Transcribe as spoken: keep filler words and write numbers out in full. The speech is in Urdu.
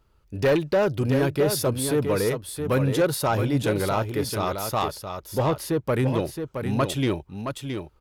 ڈیلٹا دنیا کے سب سے بڑے بنجر ساحلی جنگلات کے ساتھ ساتھ بہت سے پرندوں، مچھلیوں